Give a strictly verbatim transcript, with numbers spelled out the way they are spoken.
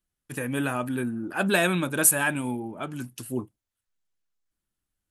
بتعملها قبل ال... قبل ايام المدرسه يعني وقبل الطفوله؟